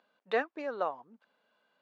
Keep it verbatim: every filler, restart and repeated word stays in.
Don't be alarmed.